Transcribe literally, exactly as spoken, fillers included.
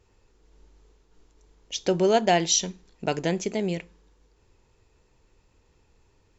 что было дальше богдан титомир